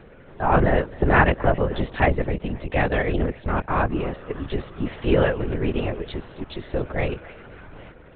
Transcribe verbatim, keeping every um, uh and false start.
on a thematic level, it just ties everything together. You know, it's not obvious, but you just, you feel it when you're reading it, which is, which is so great.